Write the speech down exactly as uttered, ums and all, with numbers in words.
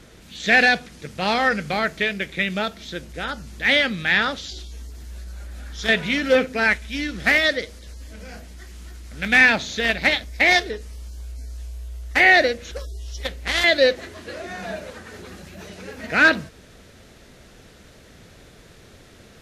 Set up at the bar, and the bartender came up and said, "God damn, Mouse," said, "you look like you've had it." And the Mouse said, "Had, had it? Had it? Shit, had it? God